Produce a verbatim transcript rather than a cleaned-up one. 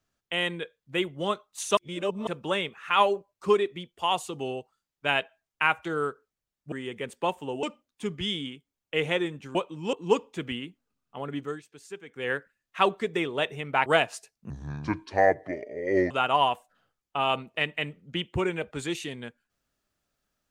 and they want somebody to blame. How could it be possible that after against Buffalo, what looked to be a head injury, what look, looked to be, I want to be very specific there, how could they let him back rest mm-hmm. to top all that off um, and, and be put in a position